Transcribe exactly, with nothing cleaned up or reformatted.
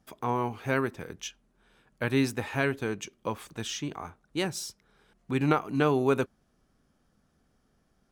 our heritage. It is the heritage of the Shia. Yes, we do not know whether